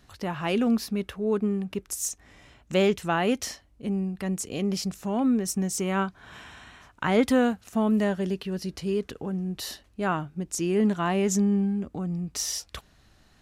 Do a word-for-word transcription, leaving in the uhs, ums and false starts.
Auch der Heilungsmethoden gibt es weltweit in ganz ähnlichen Formen. Ist eine sehr alte Form der Religiosität und ja, mit Seelenreisen und